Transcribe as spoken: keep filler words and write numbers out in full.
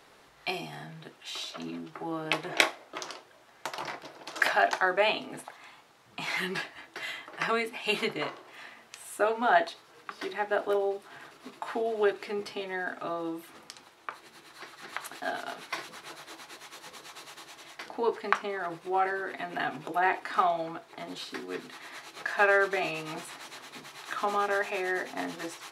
and she would cut our bangs, and I always hated it so much. She'd have that little Cool Whip container of uh, Cool Whip container of water and that black comb, and she would cut our bangs, comb out our hair, and just